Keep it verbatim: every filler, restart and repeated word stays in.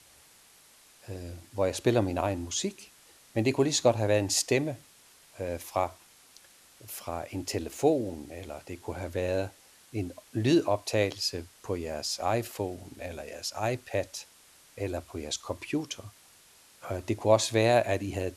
øh, hvor jeg spiller min egen musik, men det kunne lige så godt have været en stemme øh, fra, fra en telefon, eller det kunne have været en lydoptagelse på jeres iPhone, eller jeres iPad, eller på jeres computer. Og det kunne også være, at I havde